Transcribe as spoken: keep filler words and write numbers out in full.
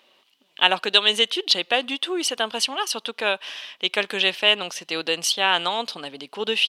Alors que dans mes études, j'avais pas du tout eu cette impression-là, surtout que l'école que j'ai faite, donc c'était Audencia à Nantes, on avait des cours de